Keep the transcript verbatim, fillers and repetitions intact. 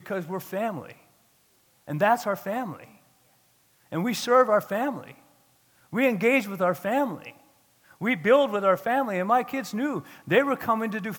because we're family. And that's our family. And we serve our family. We engage with our family. We build with our family. And my kids knew they were coming to do